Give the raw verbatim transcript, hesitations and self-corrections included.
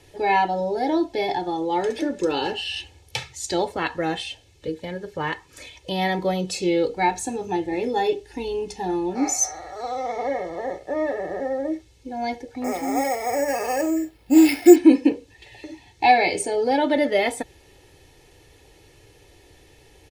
Grab a little bit of a larger brush, still a flat brush, big fan of the flat, and I'm going to grab some of my very light cream tones. You don't like the cream tones? All right, so a little bit of this.